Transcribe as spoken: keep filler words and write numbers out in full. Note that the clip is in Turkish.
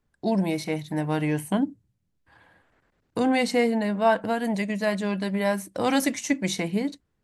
Urmiye şehrine varıyorsun. Urmiye şehrine va- varınca güzelce orada biraz, orası küçük bir şehir.